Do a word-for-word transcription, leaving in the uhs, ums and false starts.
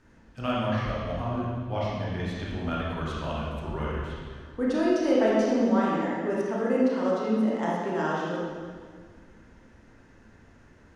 And I'm Arshad Mohammed, Washington-based diplomatic correspondent for Reuters. We're joined today by Tim Weiner, who has covered intelligence and espionage